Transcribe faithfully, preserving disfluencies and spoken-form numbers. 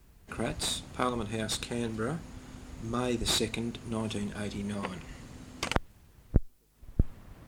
Democrats, Parliament House, Canberra, May the second, nineteen eighty-nine.